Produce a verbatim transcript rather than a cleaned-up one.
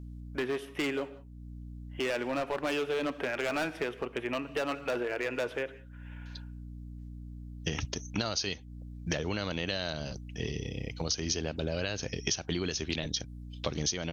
de ese estilo y de alguna forma ellos deben obtener ganancias, porque si no ya no las dejarían de hacer. Este, no, sí, de alguna manera, eh, ¿cómo se dice la palabra? Esas películas se financian, porque encima no